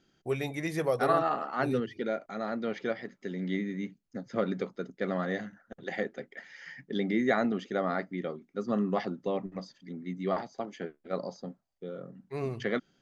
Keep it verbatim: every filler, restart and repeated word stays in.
والانجليزي بقدر انا اقول عندي إنجليزي. مشكله انا عندي مشكله في حته الانجليزي دي نفسها اللي انت كنت هتتكلم عليها لحقتك. الانجليزي عنده مشكله معاه كبيره قوي، لازم الواحد يطور نفسه في الانجليزي. واحد صاحبي شغال اصلا في امم شغال